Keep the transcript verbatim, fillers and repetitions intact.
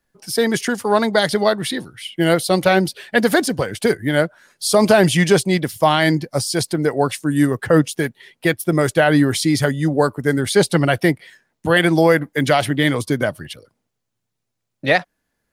The same is true for running backs and wide receivers, you know, sometimes, and defensive players too, you know, sometimes you just need to find a system that works for you, a coach that gets the most out of you or sees how you work within their system. And I think Brandon Lloyd and Josh McDaniels did that for each other. Yeah.